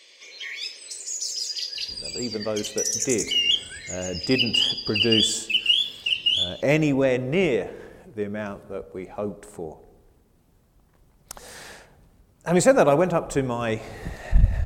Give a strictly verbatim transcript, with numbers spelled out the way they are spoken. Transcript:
Even those that did, uh, didn't produce uh, anywhere near the amount that we hoped for. Having said that, I went up to my